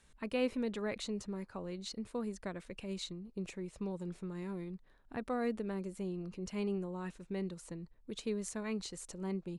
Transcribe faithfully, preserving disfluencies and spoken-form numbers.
I gave him a direction to my college, and for his gratification, in truth more than for my own, I borrowed the magazine containing the life of Mendelssohn, which he was so anxious to lend me.